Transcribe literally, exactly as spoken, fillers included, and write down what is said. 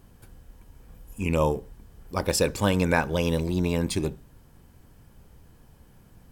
you know, like I said, playing in that lane and leaning into the